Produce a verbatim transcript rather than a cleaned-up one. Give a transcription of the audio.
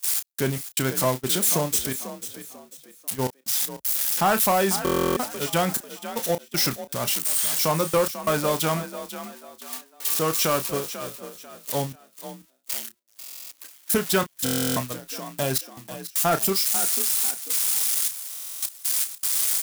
Ganimci ve kavgacı front bir yol. Her faiz can onu düşür karşı. Şu anda dört faiz alacağım. dört çarpı on. kırk can şu anda. Evet. Her tur.